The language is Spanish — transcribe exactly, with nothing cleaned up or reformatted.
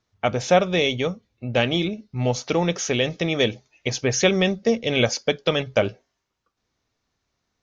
A pesar de ello, Daniil mostró un excelente nivel, especialmente en el aspecto mental.